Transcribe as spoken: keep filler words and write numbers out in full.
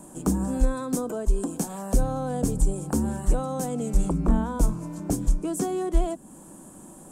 Now I'm nobody. You're everything. You're enemy now. You say you did.